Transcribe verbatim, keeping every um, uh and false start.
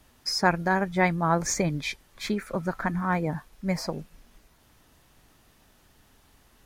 Sardar Jaimal Singh, chief of the Kanhaiya Misl.